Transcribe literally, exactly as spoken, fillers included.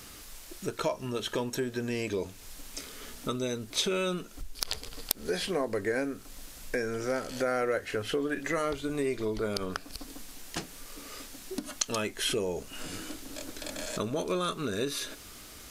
the cotton that's gone through the needle, and then turn this knob again in that direction so that it drives the needle down like so. And what will happen is